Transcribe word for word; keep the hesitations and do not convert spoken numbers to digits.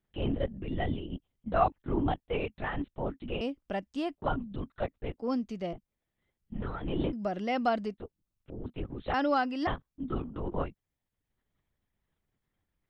ಕೇಂದ್ರದ ಬಿಲ್ಲಲ್ಲಿ ಡಾಕ್ಟ್ರು ಮತ್ತೆ ಟ್ರಾನ್ಸ್‌ಪೋರ್ಟ್‌ಗೆ ಪ್ರತ್ಯೇಕ್ವಾಗ್ ದುಡ್ಡ್ ಕಟ್ಬೇಕು ಅಂತಿದೆ. ನಾನಿಲ್ಲಿಗ್ ಬರ್ಲೇಬಾರ್ದಿತ್ತು. ಪೂರ್ತಿ ಹುಷಾರೂ ಆಗಿಲ್ಲ, ದುಡ್ಡೂ ಹೋಯ್ತು.